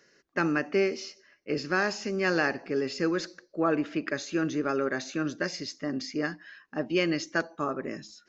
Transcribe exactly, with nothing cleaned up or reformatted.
Tanmateix, es va assenyalar que les seves qualificacions i valoracions d'assistència havien estat pobres.